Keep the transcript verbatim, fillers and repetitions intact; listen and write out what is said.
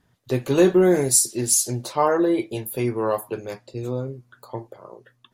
The equilibrium is, is entirely in favor of the methylene compound.